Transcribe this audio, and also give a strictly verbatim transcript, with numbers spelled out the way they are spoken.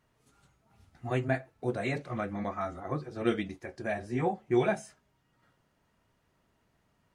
Majd meg odaért a nagymama házához, ez a rövidített verzió. Jó lesz?